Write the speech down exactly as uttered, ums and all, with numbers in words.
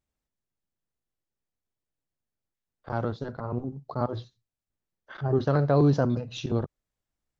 Harusnya kamu harus harusnya kan kamu bisa make sure